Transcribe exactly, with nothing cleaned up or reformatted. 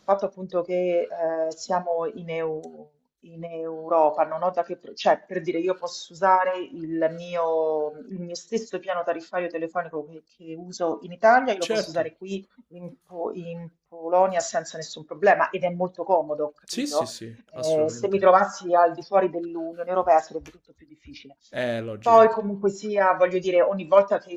fatto appunto che eh, siamo in, EU in Europa, non ho da che, pro- cioè per dire io posso usare il mio, il mio stesso piano tariffario telefonico che, che uso in Italia, io lo posso Certo. usare qui in, Po- in Polonia senza nessun problema ed è molto comodo, Sì, sì, capito? sì, Eh, se mi assolutamente. trovassi al di fuori dell'Unione Europea sarebbe tutto più difficile. È Poi logico. comunque sia, voglio dire, ogni volta che